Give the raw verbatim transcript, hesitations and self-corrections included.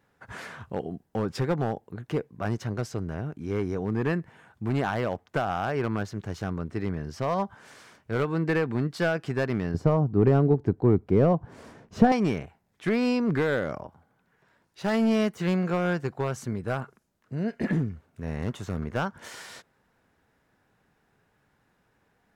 어, 어, 제가 뭐, 그렇게 많이 잠갔었나요? 예, 예. 오늘은 문이 아예 없다. 이런 말씀 다시 한번 드리면서, 여러분들의 문자 기다리면서 노래 한 곡 듣고 올게요. 샤이니의 Dream Girl. 샤이니의 Dream Girl 듣고 왔습니다. 네, 죄송합니다.